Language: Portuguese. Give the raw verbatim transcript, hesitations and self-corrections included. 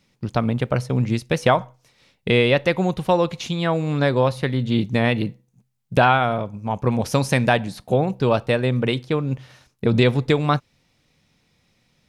Justamente para ser um dia especial. E até como tu falou que tinha um negócio ali de, né, de dar uma promoção sem dar desconto, eu até lembrei que eu, eu devo ter uma